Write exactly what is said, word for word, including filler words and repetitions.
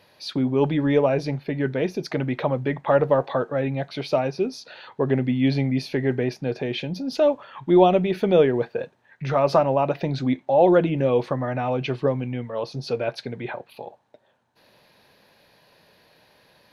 So we will be realizing figured-based. It's going to become a big part of our part writing exercises. We're going to be using these figured-based notations, and so we want to be familiar with it. It draws on a lot of things we already know from our knowledge of Roman numerals, and so that's going to be helpful.